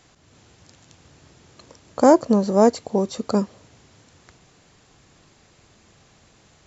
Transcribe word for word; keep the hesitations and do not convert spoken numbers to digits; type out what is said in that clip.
как назвать котика